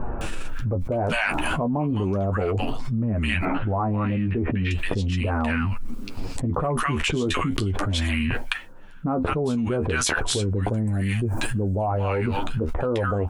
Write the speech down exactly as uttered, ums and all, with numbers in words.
But that, that among the rabble, men, men lion and visions came down, down and crouches to a keeper's hand. Not so in desert, where the grand, the wild, the terrible